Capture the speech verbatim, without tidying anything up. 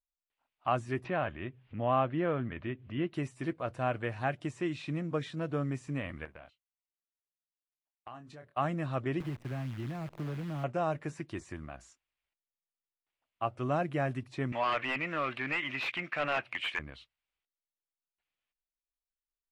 Hazreti Ali, Muaviye ölmedi diye kestirip atar ve herkese işinin başına dönmesini emreder. Ancak aynı haberi getiren yeni atlıların ardı arkası kesilmez. Atlılar geldikçe Muaviye'nin öldüğüne ilişkin kanaat güçlenir.